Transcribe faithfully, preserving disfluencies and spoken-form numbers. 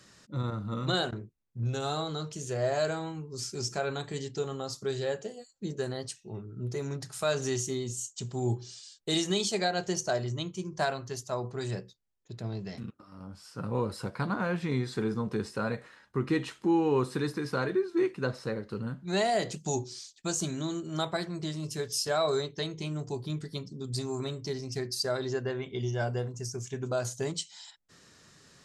Aham. Mano, não, não quiseram, os, os caras não acreditou no nosso projeto, e é a vida, né? Tipo, não tem muito o que fazer se, se, tipo, eles nem chegaram a testar, eles nem tentaram testar o projeto, pra você ter uma ideia. Nossa, ô, sacanagem isso, eles não testarem. Porque, tipo, se eles testarem, eles veem que dá certo, né? É, tipo, tipo assim, no- na parte de inteligência artificial, eu até entendo um pouquinho, porque do desenvolvimento de inteligência artificial eles já devem, eles já devem ter sofrido bastante,